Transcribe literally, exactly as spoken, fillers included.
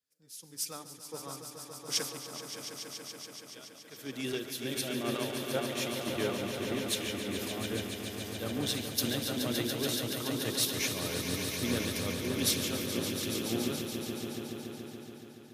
Zum Islam und Koran beschäftigt haben. Für diese zunächst einmal auch werkgeschichtliche und lebensgeschichtliche Frage, da muss ich zunächst einmal den größeren Kontext beschreiben. Ich bin ja Literaturwissenschaftler und Soziologe.